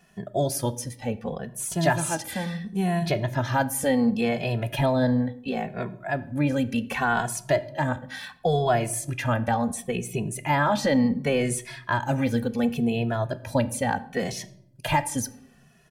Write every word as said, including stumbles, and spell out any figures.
and all sorts of people. It's Jennifer just Hudson, yeah, Jennifer Hudson, yeah, Ian McKellen, yeah, a, a really big cast. But uh, always we try and balance these things out. And there's uh, a really good link in the email that points out that Cats is